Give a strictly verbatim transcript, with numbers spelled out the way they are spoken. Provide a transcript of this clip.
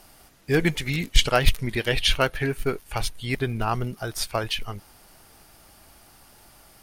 Irgendwie streicht mir die Rechtschreibhilfe fast jeden Namen als falsch an.